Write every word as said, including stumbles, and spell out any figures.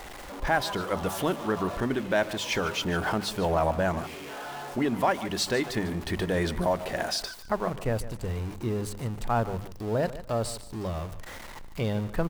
pastor of the Flint River Primitive Baptist Church near Huntsville, Alabama. We invite you to stay tuned to today's broadcast. Our broadcast today is entitled Let Us Love, and comes